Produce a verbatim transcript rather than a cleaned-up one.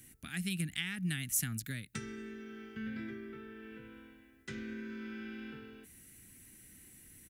but I think an add ninth sounds great.